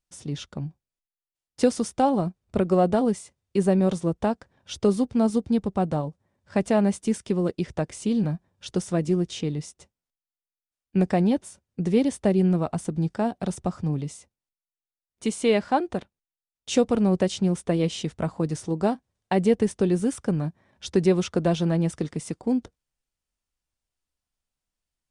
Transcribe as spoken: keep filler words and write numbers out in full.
Слишком. Тёс устала, проголодалась и замерзла так, что зуб на зуб не попадал, хотя она стискивала их так сильно, что сводила челюсть. Наконец, двери старинного особняка распахнулись. «Тесея Хантер?» – чопорно уточнил стоящий в проходе слуга, одетый столь изысканно, что девушка даже на несколько секунд